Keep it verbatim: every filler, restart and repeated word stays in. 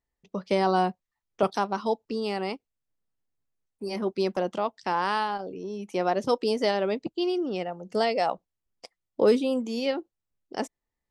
porque ela trocava roupinha, né? Tinha roupinha para trocar ali, tinha várias roupinhas, ela era bem pequenininha, era muito legal. Hoje em dia,